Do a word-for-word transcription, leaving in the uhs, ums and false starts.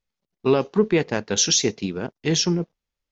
La propietat associativa és una